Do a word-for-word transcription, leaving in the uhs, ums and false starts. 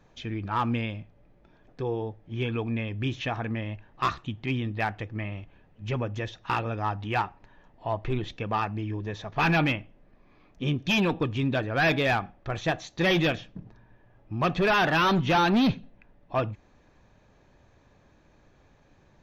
celui नामे तो ये लोग ने बीच शहर में आग की तेज जाटक में जबरदस्त आग लगा दिया और फिर उसके बाद भी यहूदा सफाना में इन तीनों को जिंदा जलाया गया। प्रसाद स्ट्राइडर्स मथुरा राम जानी और